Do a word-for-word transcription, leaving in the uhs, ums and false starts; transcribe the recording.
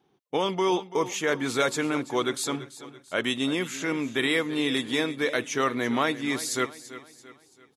Он был общеобязательным кодексом, объединившим древние легенды о черной магии с